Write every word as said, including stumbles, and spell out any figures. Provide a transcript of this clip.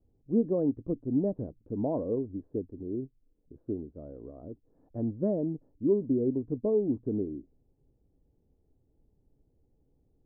"We're going to put the net up tomorrow," he said to me as soon as I arrived, "and then you'll be able to bowl to me."